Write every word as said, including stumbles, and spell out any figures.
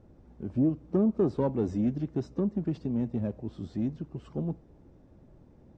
viu tantas obras hídricas, tanto investimento em recursos hídricos, como